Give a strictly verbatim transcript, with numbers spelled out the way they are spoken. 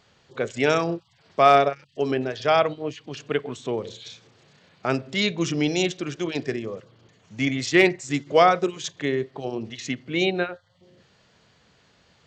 ocasião para homenagearmos os precursores, antigos ministros do interior, dirigentes e quadros que, com disciplina,